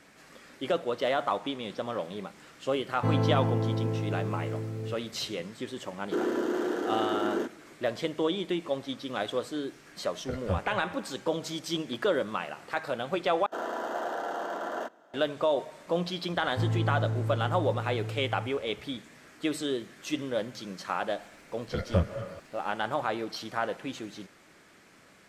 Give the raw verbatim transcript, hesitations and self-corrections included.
一个国家要倒闭没有这么容易嘛，所以他会叫公积金局来买咯，所以钱就是从那里来。呃，两千多亿对公积金来说是小数目啊，当然不止公积金一个人买啦，他可能会叫外认购，公积金当然是最大的部分，然后我们还有 K W A P， 就是军人警察的公积金，啊，然后还有其他的退休金。